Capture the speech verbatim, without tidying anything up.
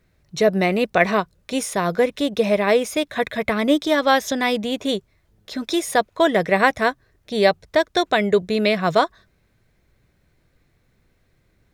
जब मैंने पढ़ा कि सागर की गहराई से खटखटाने की आवाज सुनाई दी थी, क्योंकि सबको लग रहा था कि अब तक तो पनडुब्बी में हवा